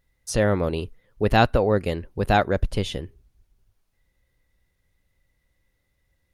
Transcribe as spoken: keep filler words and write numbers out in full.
ceremony, without the organ, without repetition.